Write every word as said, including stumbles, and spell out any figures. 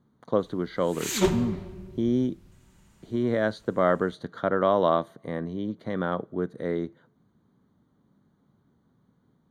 close to his shoulders. he he asked the barbers to cut it all off, and he came out with a